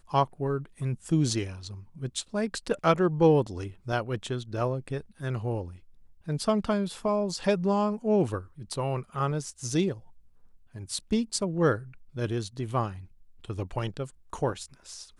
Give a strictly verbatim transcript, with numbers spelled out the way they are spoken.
awkward enthusiasm, which likes to utter boldly that which is delicate and holy, and sometimes falls headlong over its own honest zeal, and speaks a word that is divine to the point of coarseness.